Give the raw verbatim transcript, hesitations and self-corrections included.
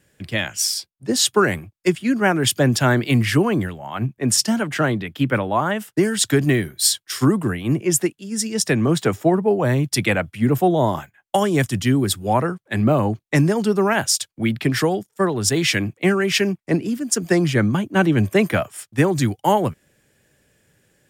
Podcasts. This spring, if you'd rather spend time enjoying your lawn instead of trying to keep it alive, there's good news. TruGreen is the easiest and most affordable way to get a beautiful lawn. All you have to do is water and mow, and they'll do the rest. Weed control, fertilization, aeration, and even some things you might not even think of. They'll do all of it.